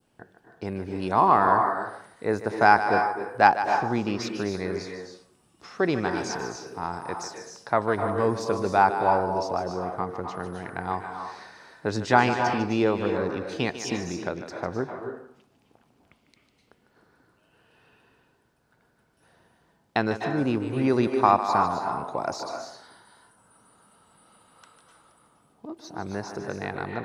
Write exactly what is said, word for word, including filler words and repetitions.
in V R is the fact that that three D screen is pretty massive. Uh, it's covering most of the back wall of this library conference room right now. There's a giant T V over there that you can't see because it's covered. And the three D really pops out on Quest. Whoops, I missed a banana. I'm gonna